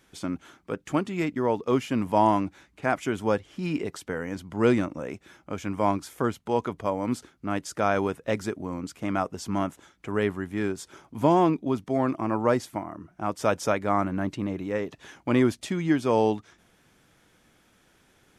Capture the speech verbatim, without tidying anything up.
But twenty-eight-year-old Ocean Vuong captures what he experienced brilliantly. Ocean Vuong's first book of poems, Night Sky with Exit Wounds, came out this month to rave reviews. Vuong was born on a rice farm outside Saigon in nineteen eighty-eight. When he was two years old,